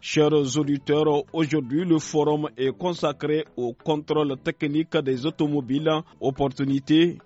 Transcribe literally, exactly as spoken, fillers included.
Chers auditeurs, aujourd'hui le forum est consacré au contrôle technique des automobiles, opportunités